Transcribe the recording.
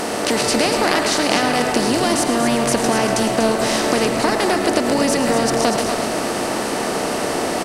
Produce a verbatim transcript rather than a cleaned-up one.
Today we're actually out at the U S Marine Supply Depot, where they partnered up with the Boys and Girls Club